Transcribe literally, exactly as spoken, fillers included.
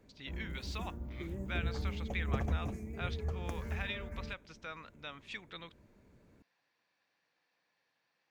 I U S A, världens största spelmarknad. Här, och här i Europa släpptes den den fjortonde oktober.